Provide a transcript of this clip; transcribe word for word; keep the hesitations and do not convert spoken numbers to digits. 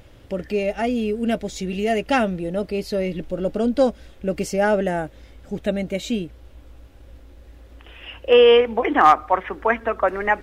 porque hay una posibilidad de cambio, ¿no? Que eso es por lo pronto lo que se habla justamente allí. Eh, bueno, por supuesto, con una